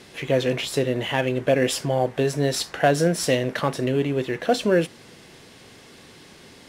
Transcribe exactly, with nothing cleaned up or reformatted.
If you guys are interested in having a better small business presence and continuity with your customers,